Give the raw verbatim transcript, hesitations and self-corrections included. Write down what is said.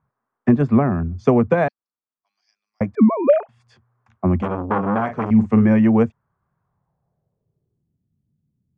and just learn. So with that, like I'm gonna get a Brother Mac, who you familiar with.